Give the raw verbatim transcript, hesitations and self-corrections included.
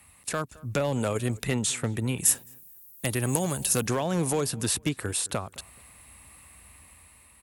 Sharp bell note impinged from beneath, and in a moment the drawling voice of the speaker stopped.